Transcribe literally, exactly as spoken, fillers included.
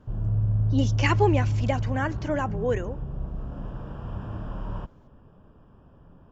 Il capo mi ha affidato un altro lavoro?